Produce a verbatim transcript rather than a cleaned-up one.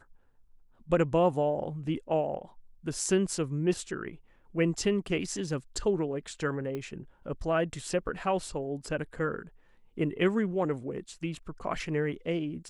But above all, the awe, the sense of mystery, when ten cases of total extermination applied to separate households had occurred, in every one of which these precautionary aids